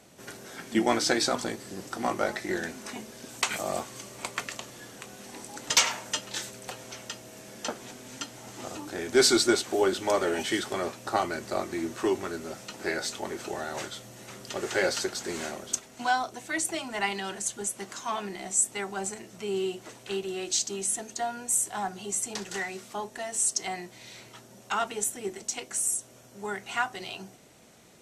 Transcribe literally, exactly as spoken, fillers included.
Do you want to say something? Come on back here. Uh, okay, this is this boy's mother, and she's going to comment on the improvement in the past twenty-four hours, or the past sixteen hours. Well, the first thing that I noticed was the calmness. There wasn't the A D H D symptoms. Um, he seemed very focused, and obviously the tics weren't happening.